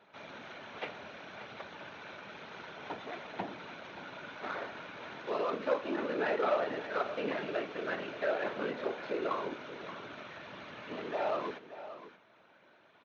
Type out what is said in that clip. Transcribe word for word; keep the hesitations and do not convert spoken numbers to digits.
Well, I'm talking on the mobile and it's costing anyway some money, so I don't want to talk too long. No.